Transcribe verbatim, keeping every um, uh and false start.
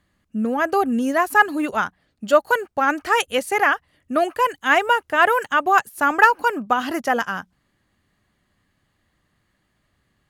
ᱱᱚᱶᱟ ᱫᱚ ᱱᱤᱨᱟᱥᱟᱱ ᱦᱩᱭᱩᱜᱼᱟ ᱡᱚᱠᱷᱚᱱ ᱯᱟᱱᱛᱷᱟᱭ ᱮᱥᱮᱨᱟ ᱱᱚᱝᱠᱟᱱ ᱟᱭᱢᱟ ᱠᱟᱨᱚᱱ ᱟᱵᱚᱣᱟᱜ ᱥᱟᱢᱲᱟᱣ ᱠᱷᱚᱱ ᱵᱟᱦᱨᱮ ᱪᱟᱞᱟᱜᱼᱟ ᱾